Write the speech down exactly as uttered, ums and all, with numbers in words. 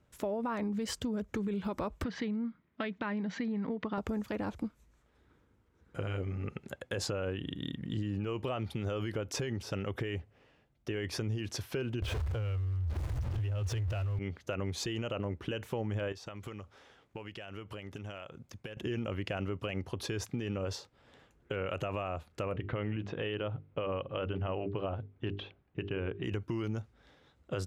forvejen vidste du, at du ville hoppe op på scenen, og ikke bare ind og se en opera på en fredag aften? Øhm, altså, i, i nødbremsen havde vi godt tænkt sådan, okay, det er jo ikke sådan helt tilfældigt. Øhm, vi havde tænkt, der er nogle, der er nogle scener, der er nogle platforme her i samfundet, hvor vi gerne vil bringe den her debat ind, og vi gerne vil bringe protesten ind også. Øh, og der var, der var Det Kongelige Teater og, og den her opera et, et, et, et af budene. Og